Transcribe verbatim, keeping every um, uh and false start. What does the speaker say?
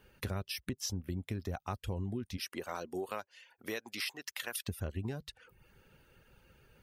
Grad-Spitzenwinkel der Aton-Multispiralbohrer werden die Schnittkräfte verringert